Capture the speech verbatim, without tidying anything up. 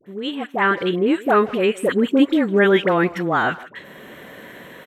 We have found a new phone case that we think you're really going to love.